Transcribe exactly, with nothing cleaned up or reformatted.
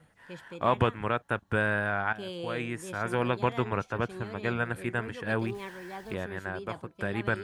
اه بقى مرتب آه، ع- que كويس. عايز اقول لك برضو المرتبات في المجال اللي انا فيه ده مش قوي. يعني انا باخد تقريبا